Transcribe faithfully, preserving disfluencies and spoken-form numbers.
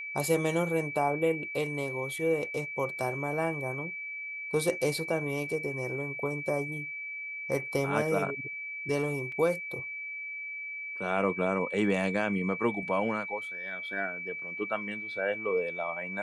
hace menos rentable el, el negocio de exportar malanga, ¿no? Entonces, eso también hay que tenerlo en cuenta allí, el tema Ah, de, claro, de los impuestos. claro, claro. Ey, ven acá, a mí me preocupaba una cosa ya, o sea, de pronto también tú sabes lo de la vaina